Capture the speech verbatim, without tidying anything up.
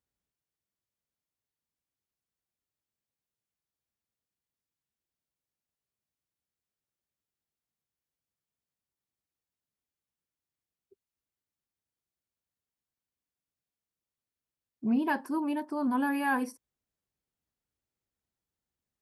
Mira tú, mira tú, no lo había visto.